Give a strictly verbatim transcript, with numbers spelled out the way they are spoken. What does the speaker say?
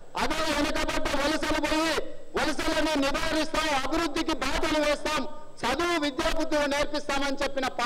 అదే వెనుకబడ్డ వలసలు పోయి వలసలను నివారిస్తాం, అభివృద్ధికి బాటలు వేస్తాం, చదువు విద్యాబుద్ధులు నేర్పిస్తామని చెప్పిన